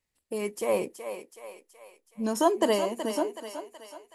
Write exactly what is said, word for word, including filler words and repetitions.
Eh, che, che, che, che, che. No son tres, no son tres.